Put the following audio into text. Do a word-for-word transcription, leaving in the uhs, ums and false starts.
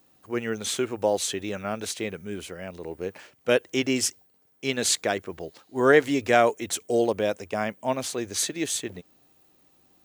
when you're in the Super Bowl city, and I understand it moves around a little bit, but it is inescapable. Wherever you go, it's all about the game. Honestly, the city of Sydney